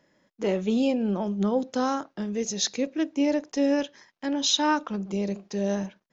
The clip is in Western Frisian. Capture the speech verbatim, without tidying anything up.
Der wienen oant no ta in wittenskiplik direkteur en in saaklik direkteur.